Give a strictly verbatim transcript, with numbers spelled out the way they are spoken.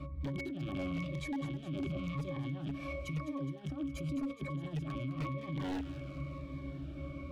특히나 춤이 가능한 여기서 하지 않으면 주권을 올라서 주식회에 도달하지 않으면